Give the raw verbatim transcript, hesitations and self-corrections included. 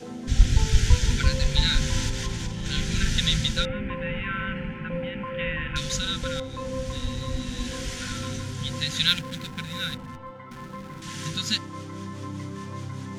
Para terminar, algunas que me invitaban me pedían también que la usara para, eh, para intencionar los puntos cardinales. Entonces,